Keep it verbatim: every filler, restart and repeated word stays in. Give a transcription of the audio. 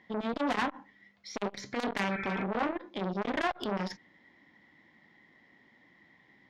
minería se explota el carbón, el hierro y las